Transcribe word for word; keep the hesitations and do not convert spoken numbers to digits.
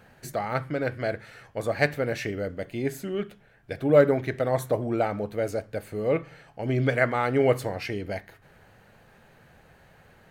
Ezt a átmenet, mert az a hetvenes években készült, de tulajdonképpen azt a hullámot vezette föl, amire már nyolcvanas évek